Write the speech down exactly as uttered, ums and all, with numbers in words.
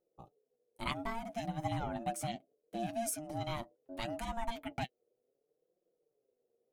രണ്ടായിരത്തി ഇരുപതിലെ ഒളിമ്പിക്സിൽ പി വി സിന്ധുവിന് വെങ്കല മെഡൽ കിട്ടി.